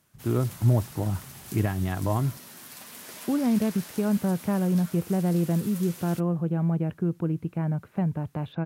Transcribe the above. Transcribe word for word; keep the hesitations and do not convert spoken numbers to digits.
Moszkva irányában. Ulján Revicki Antal Kálainak írt levelében így írt arról, hogy a magyar külpolitikának fenntartással